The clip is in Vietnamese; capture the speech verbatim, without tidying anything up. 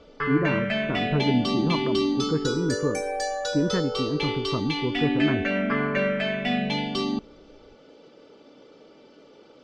chỉ đạo tạm thời đình chỉ hoạt động của cơ sở Mỹ Phượng, kiểm tra điều kiện an toàn thực phẩm của cơ sở này.